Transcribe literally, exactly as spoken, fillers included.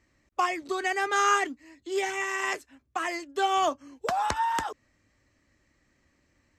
Paldo na naman! Yes! Paldo! Woo!